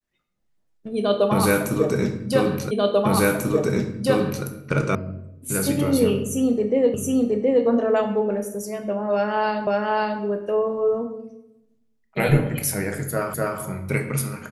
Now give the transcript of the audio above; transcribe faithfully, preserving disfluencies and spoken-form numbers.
Y no O tomas sea, tú, lo te- oxígeno. Yo, tú- y no o tomas sea, tú, lo oxígeno. te- Yo, tú tra- tratas la sí, situación. sí, intenté de, sí, intenté de controlar un poco la situación, tomaba agua, agua, todo. Claro, porque Y sabías que estabas, estabas con tres personas